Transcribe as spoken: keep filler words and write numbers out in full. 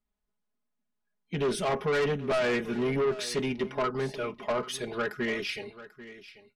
It is operated by the New York City Department of Parks and Recreation.